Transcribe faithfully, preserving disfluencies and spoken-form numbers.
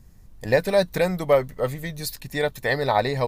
اللي هي طلعت ترند وبقى بيبقى في فيديوز كتيره بتتعمل عليها